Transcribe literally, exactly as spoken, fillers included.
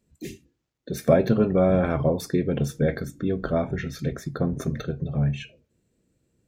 Des Weiteren war er Herausgeber des Werkes Biographisches Lexikon zum Dritten Reich.